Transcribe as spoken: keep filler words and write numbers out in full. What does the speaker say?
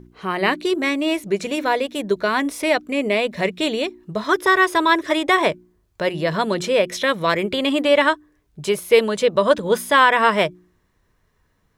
हालाँकि मैंने इस बिजली वाले की दुकान से अपने नए घर के लिए बहुत सारा सामान खरीदा है, पर यह मुझे एक्स्ट्रा वारंटी नहीं दे रहा, जिससे मुझे बहुत गुस्सा आ रहा है।